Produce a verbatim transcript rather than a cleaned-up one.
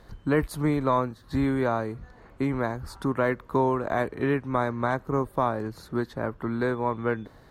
lets me launch G U I Emacs to write code and edit my macro files which have to live on Windows.